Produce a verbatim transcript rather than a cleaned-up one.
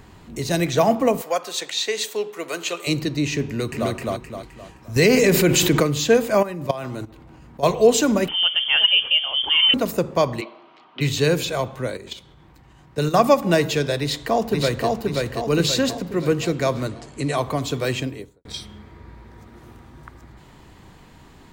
is an example of what a successful provincial entity should look like. like, like, like. Their efforts to conserve our environment while also making of the public deserves our praise. The love of nature that is cultivated, is cultivated, cultivated will assist cultivated. the provincial government in our conservation efforts.